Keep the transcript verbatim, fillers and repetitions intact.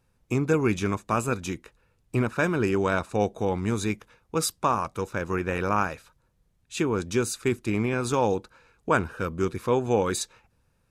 In the region of Pazardzhik, in a family where folklore music was part of everyday life. She was just fifteen years old when her beautiful voice